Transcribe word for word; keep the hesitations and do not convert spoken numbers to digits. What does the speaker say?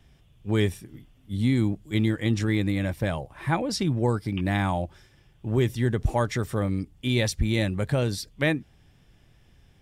with you in your injury in the N F L. How is he working now with your departure from E S P N? Because, man,